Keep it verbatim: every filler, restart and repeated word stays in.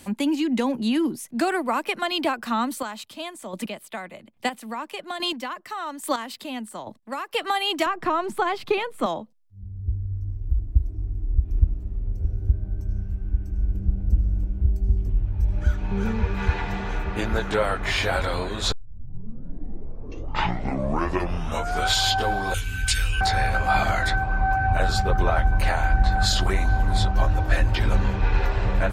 on things you don't use. Go to rocketmoney.com slash cancel to get started. That's rocketmoney.com slash cancel. rocketmoney.com slash cancel. In the dark shadows, to the rhythm of the stolen telltale heart, as the black cat swings upon the pendulum, and